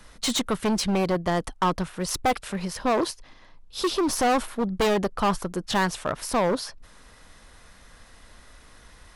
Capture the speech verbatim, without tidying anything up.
Chichikov intimated that, out of respect for his host, he himself would bear the cost of the transfer of souls.